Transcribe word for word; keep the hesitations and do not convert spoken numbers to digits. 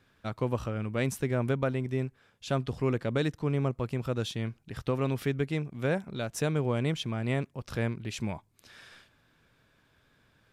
לעקוב אחרינו באינסטגרם ובלינקדין, שם תוכלו לקבל עדכונים על פרקים חדשים, לכתוב לנו פידבקים ולהציע מרואיינים שמעניין אתכם לשמוע.